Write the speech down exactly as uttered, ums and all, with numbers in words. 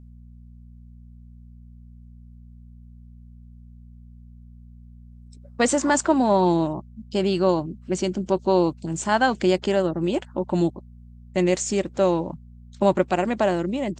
Pues es más como que digo, me siento un poco cansada o que ya quiero dormir o como tener cierto, como prepararme para dormir.